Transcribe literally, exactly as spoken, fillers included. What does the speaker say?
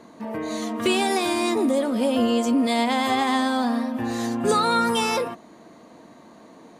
Feeling a little hazy now, longing